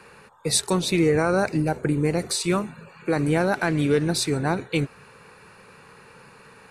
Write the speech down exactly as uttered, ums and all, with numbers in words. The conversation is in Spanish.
Es considerada la primera acción planeada a nivel nacional en